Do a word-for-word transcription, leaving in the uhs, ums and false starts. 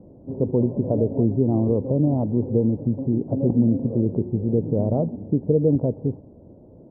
Că politica de coeziune a Uniunii Europene a adus beneficii atât municipiului cât și județului Arad și credem că acest